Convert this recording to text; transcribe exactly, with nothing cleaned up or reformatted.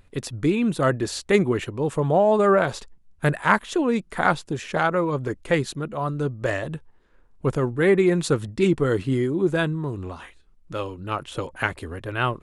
Its beams are distinguishable from all the rest, and actually cast the shadow of the casement on the bed with a radiance of deeper hue than moonlight, though not so accurate an outline.